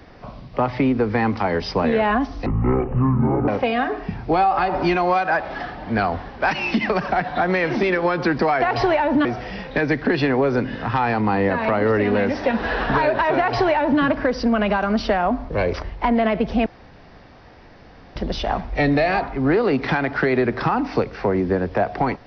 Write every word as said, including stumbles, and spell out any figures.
Buffy the Vampire Slayer. Yes. A fan? Well, I, you know what? I, no. I may have seen it once or twice. Actually, I was not. As a Christian, it wasn't high on my uh, priority I list. I, I, I was uh, actually, I was not a Christian when I got on the show. Right. And then I became to the show. And that really kind of created a conflict for you then at that point.